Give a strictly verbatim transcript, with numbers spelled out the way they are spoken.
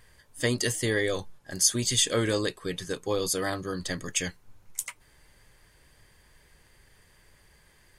Faint ethereal and sweetish odor liquid that boils around room temperature.